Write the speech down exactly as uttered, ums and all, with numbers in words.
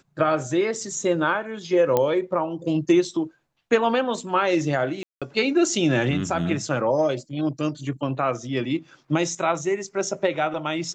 trazer esses cenários de herói para um contexto pelo menos mais realista, porque ainda assim, né, a gente uhum. sabe que eles são heróis, tem um tanto de fantasia ali, mas trazer eles para essa pegada mais